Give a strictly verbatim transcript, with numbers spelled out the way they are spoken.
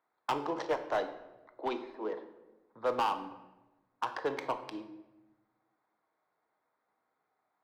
Amgylchiadau, gweithwyr, fy mam, ac yn llogi.